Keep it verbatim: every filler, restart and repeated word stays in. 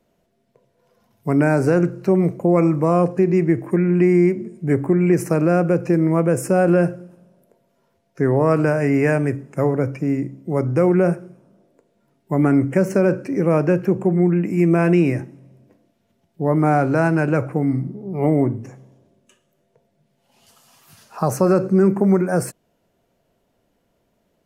ونازلتم قوى الباطل بكل, بكل صلابة وبسالة طوال أيام الثورة والدولة، وما انكسرت إرادتكم الإيمانية وما لان لكم عود. حصدت منكم الأسر